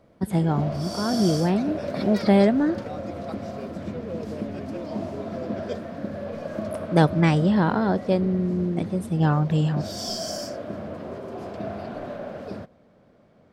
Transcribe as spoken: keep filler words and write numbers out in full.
Ở Sài Gòn cũng có nhiều quán ok lắm á. Đợt này với họ ở trên ở trên Sài Gòn thì học